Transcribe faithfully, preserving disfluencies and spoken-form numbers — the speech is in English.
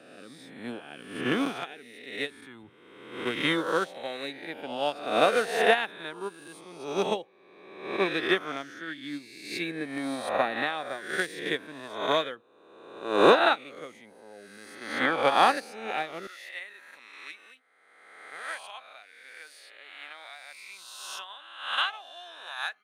It to you personally, if it lost another staff member, but this one's a little, a little bit different. I'm sure you've seen the news by now about Chris Kiffin, his brother, not be coaching for Ole Miss this year. But honestly, I understand it completely. We're going to talk about it because, you know, I've seen some, not a whole lot,